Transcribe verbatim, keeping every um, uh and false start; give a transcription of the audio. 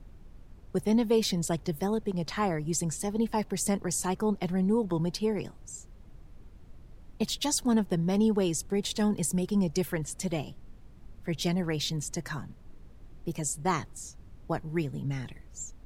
with innovations like developing a tire using seventy-five percent recycled and renewable materials. It's just one of the many ways Bridgestone is making a difference today, for generations to come, because that's what really matters.